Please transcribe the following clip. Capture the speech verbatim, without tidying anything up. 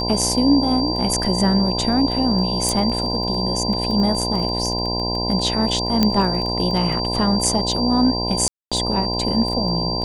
As soon then as Kazan returned home, he sent for the dealers in female slaves, and charged them directly they had found such a one as subscribed to inform him.